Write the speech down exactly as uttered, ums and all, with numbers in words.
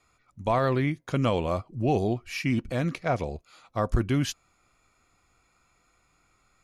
Barley, canola, wool, sheep and cattle are produced